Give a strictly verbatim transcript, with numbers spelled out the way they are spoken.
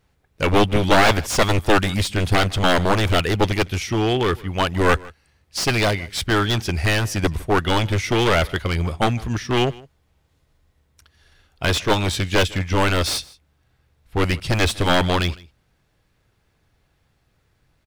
that we'll do live at seven thirty Eastern Time tomorrow morning. If you're not able to get to shul, or if you want your synagogue experience enhanced either before going to shul or after coming home from shul, I strongly suggest you join us for the kinnis tomorrow morning.